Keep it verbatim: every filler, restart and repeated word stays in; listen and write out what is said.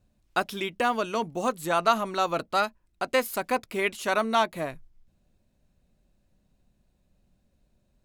ਅਥਲੀਟਾਂ ਵੱਲੋਂ ਬਹੁਤ ਜ਼ਿਆਦਾ ਹਮਲਾਵਰਤਾ ਅਤੇ ਸਖ਼ਤ ਖੇਡ ਸ਼ਰਮਨਾਕ ਹੈ।